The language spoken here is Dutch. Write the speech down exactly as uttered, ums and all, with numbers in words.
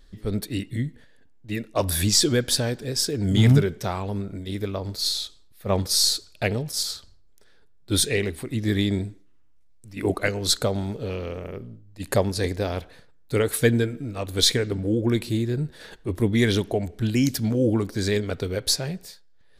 punt e u, die een advieswebsite is in meerdere mm-hmm. talen, Nederlands, Frans, Engels. Dus eigenlijk voor iedereen die ook Engels kan, uh, die kan zich daar terugvinden naar de verschillende mogelijkheden. We proberen zo compleet mogelijk te zijn met de website.